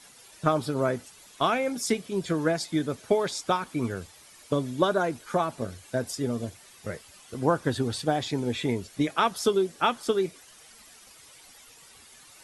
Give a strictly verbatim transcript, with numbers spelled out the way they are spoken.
Thompson writes, I am seeking to rescue the poor stockinger, the Luddite cropper. That's, you know, the, right, the workers who are smashing the machines. The obsolete, obsolete